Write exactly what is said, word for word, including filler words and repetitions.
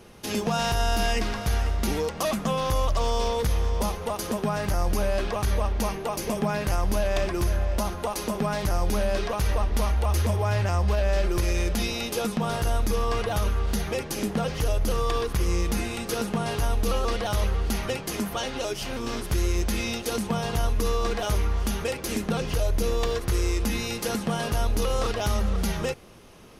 Wine, oh oh oh oh, walk walk walk wine and well, walk walk walk walk walk wine and well, walk walk walk wine and well, walk walk walk walk walk wine and well, baby just wine and go down, make you touch your toes, baby just wine and go down, make you find your shoes, baby just wine and go down, make you touch your toes, baby just wine and go down, make